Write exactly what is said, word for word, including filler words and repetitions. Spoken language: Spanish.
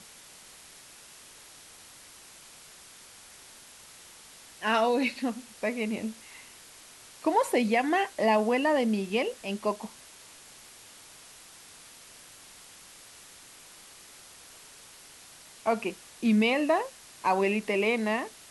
Ah, bueno, está genial. ¿Cómo se llama la abuela de Miguel en Coco? Ok, Imelda, abuelita Elena,